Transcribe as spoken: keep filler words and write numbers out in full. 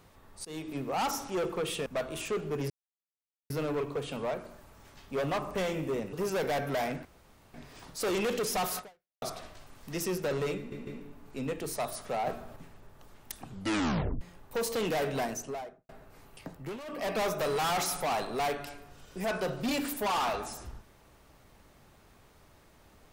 So if you ask your question, but it should be reasonable question, right? You are not paying them. This is a guideline. So you need to subscribe first. This is the link. You need to subscribe. Posting guidelines like, do not attach the large file. Like we have the big files.